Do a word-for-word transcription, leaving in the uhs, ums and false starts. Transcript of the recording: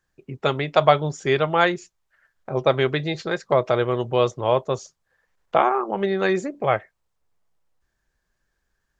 E também tá bagunceira, mas ela tá bem obediente na escola, tá levando boas notas. Tá uma menina exemplar.